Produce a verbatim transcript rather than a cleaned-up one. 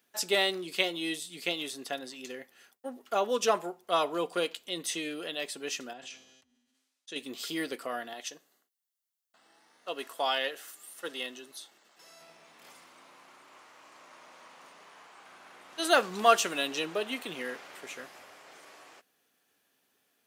again, you can't use you can't use antennas either. Uh, we'll jump uh, real quick into an exhibition match, so you can hear the car in action. I'll be quiet for the engines. Doesn't have much of an engine, but you can hear it for sure.